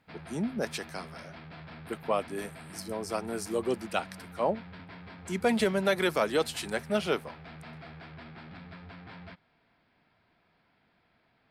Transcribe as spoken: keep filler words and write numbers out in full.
inne ciekawe wykłady związane z logodydaktyką i będziemy nagrywali odcinek na żywo.